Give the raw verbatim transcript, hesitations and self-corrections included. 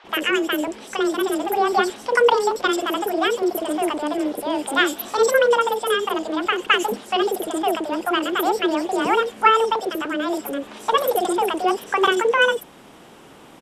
avanzando con la Internacional de Seguridad Vial, que comprende garantizar la seguridad en instituciones educativas del municipio de Euskera. En este momento, las seleccionadas para la primera fase son las instituciones educativas Hogar Nazaret, María Auxiliadora, Guadalupe y Santa Juana de Lisona. Estas instituciones educativas contarán con todas las